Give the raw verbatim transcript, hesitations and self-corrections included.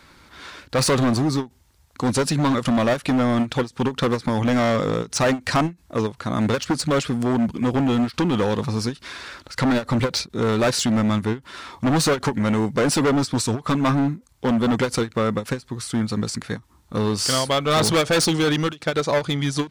Das sollte man sowieso grundsätzlich machen, öfter mal live gehen, wenn man ein tolles Produkt hat, was man auch länger äh, zeigen kann. Also kann ein Brettspiel zum Beispiel, wo eine Runde eine Stunde dauert oder was weiß ich. Das kann man ja komplett äh, live streamen, wenn man will. Und dann musst du halt gucken, wenn du bei Instagram bist, musst du hochkant machen und wenn du gleichzeitig bei, bei Facebook streamst, am besten quer. Also genau, aber dann hast du bei Facebook wieder die Möglichkeit, das auch irgendwie so